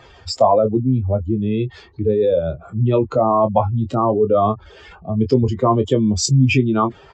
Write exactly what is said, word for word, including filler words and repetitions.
stálé vodní hladiny, kde je mělká, bahnitá voda. A my tomu říkáme těm sníženinám.